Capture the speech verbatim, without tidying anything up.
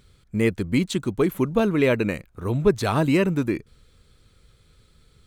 நேத்து பீச்சுக்கு போய் ஃபுட்பால் விளையாடுனேன், ரொம்ப ஜாலியா இருந்தது.